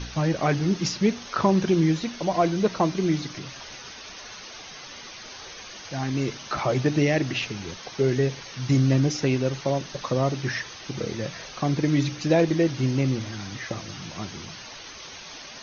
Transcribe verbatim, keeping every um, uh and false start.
Hayır, albümün ismi Country Music ama albümde Country Music yok. Yani kayda değer bir şey yok. Böyle dinleme sayıları falan o kadar düşük ki böyle. Country müzikçiler bile dinlemiyor yani şu an albümü.